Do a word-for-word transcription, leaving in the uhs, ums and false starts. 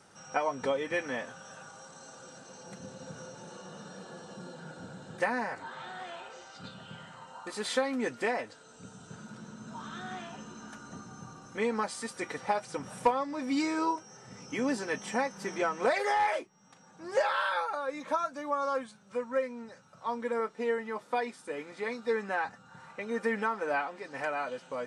That one got you, didn't it? Damn! It's a shame you're dead. Me and my sister could have some fun with you. You was an attractive young lady! No! You can't do one of those, the ring, I'm going to appear in your face things. You ain't doing that. You ain't going to do none of that. I'm getting the hell out of this place.